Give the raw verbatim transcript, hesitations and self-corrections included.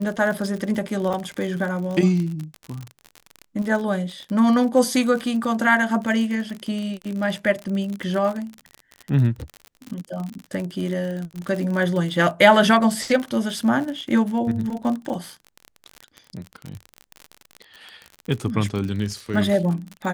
ainda estar a fazer trinta quilómetros para ir jogar a bola. Ih, pá. Ainda é longe. Não, não consigo aqui encontrar raparigas aqui mais perto de mim que joguem. Uhum. Então tenho que ir uh, um bocadinho mais longe. El- Elas jogam sempre, todas as semanas. Eu vou, Uhum. vou quando posso. Ok. Então Mas, pronto, olha, nisso foi, mas é bom. Faz